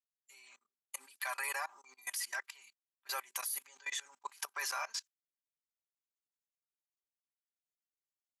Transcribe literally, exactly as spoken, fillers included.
eh, en mi carrera, en mi universidad, que pues ahorita estoy viendo y son un poquito pesadas.